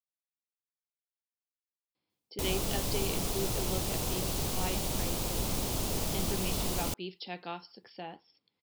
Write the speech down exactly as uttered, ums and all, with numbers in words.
Today's update includes a look at beef supply and prices, information about beef checkoff success,